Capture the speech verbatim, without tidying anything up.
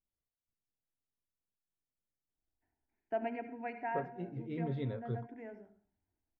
Também aproveitar Pronto, i- eh, o i- tempo imagina, na por exemplo, natureza.